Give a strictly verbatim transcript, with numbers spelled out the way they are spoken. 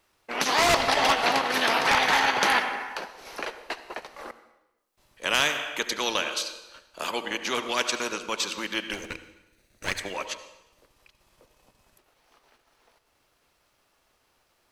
And I get to go last. I hope you enjoyed watching it as much as we did doing it. Thanks for watching.